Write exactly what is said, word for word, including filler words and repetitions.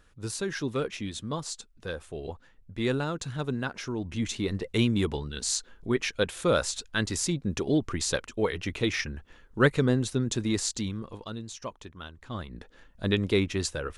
The social virtues must, therefore, be allowed to have a natural beauty and amiableness, which, at first, antecedent to all precept or education, recommends them to the esteem of uninstructed mankind, and engages their affection.